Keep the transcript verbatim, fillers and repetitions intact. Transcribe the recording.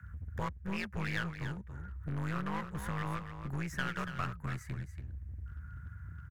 পত্নীৰ পৰিয়ালটো নয়নৰ ওচৰৰ গুইচাৰ্ডত বাস কৰিছিল।